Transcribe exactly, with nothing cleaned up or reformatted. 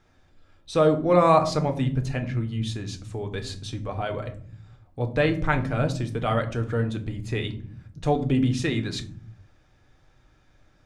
So what are some of the potential uses for this superhighway? Well, Dave Pankhurst, who's the director of drones at B T, told the B B C that